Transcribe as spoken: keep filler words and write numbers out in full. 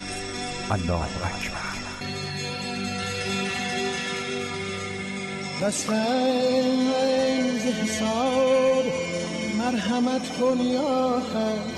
الله اکبر. دستم ز حساب مرحمت کن یا حق.